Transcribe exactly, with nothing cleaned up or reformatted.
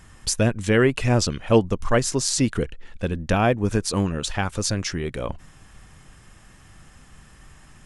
That very chasm held the priceless secret that had died with its owners half a century ago.